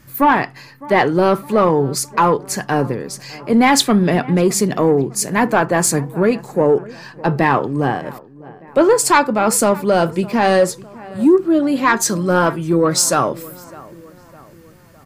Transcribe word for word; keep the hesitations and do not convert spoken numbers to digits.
front that love flows out to others. And that's from Mason Oates. And I thought that's a great quote about love. But let's talk about self-love, because you really have to love yourself.